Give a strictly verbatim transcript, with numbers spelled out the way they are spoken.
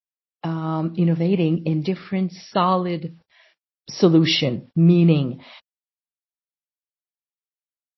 um, innovating in different solid solution, meaning